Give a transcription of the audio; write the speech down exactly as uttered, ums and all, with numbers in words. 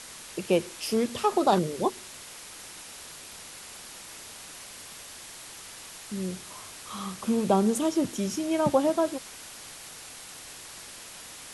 이렇게 줄 타고 다니는 거? 음. 아, 그리고 나는 사실 디즈니라고 해가지고